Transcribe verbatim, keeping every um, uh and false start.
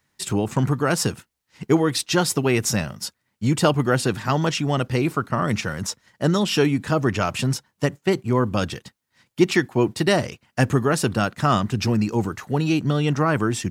tool from Progressive. It works just the way it sounds. You tell Progressive how much you want to pay for car insurance, and they'll show you coverage options that fit your budget. Get your quote today at Progressive dot com to join the over twenty-eight million drivers who